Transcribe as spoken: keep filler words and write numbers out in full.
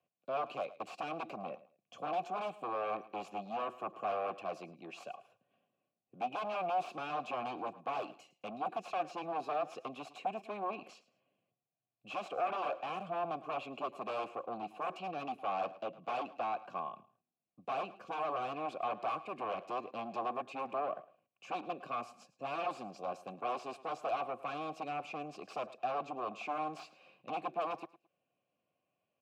Okay, it's time to commit. twenty twenty-four is the year for prioritizing yourself. Begin your new smile journey with Byte, and you could start seeing results in just two to three weeks. Just order your at-home impression kit today for only fourteen ninety-five at byte dot com. Byte clear aligners are doctor-directed and delivered to your door. Treatment costs thousands less than braces, plus they offer financing options, accept eligible insurance, and you can pay with your